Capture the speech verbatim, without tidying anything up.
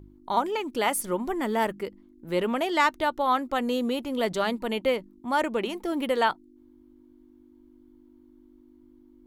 Online class ரொம்ப நல்லா இருக்கு. வெறுமனே லேப்டாப்ப ஆன் பண்ணி மீட்டிங்ல ஜாயின் பண்ணிட்டு மறுபடியும் தூங்கிடலாம்.